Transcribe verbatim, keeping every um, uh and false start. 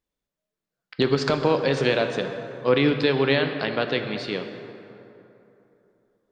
Jokoz kanpo ez geratzea, hori dute gurean hainbatek misio.